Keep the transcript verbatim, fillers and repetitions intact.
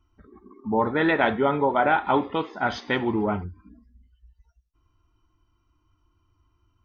Bordelera joango gara autoz asteburuan.